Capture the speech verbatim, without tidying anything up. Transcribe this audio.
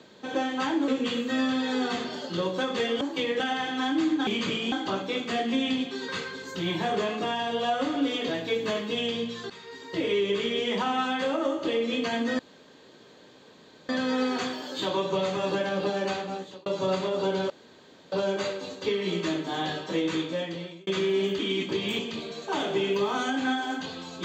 ಸ್ನೇಹವೆಂಬ lovely ರಾಕೆಟ್ನಲ್ಲಿ ತೇರಿ ಹಾಡೋ ಪ್ರೇಮಿ ನಾನು ಶಬಬ್ಬ ಬರ ಬರ ಶಬಬ್ಬ ಬರ ಬರ ಕೇಳಿ ನನ್ನ ಪ್ರೇಮಿಗಳೇ ಈ ಪ್ರೀತಿ ಅಭಿಮಾನ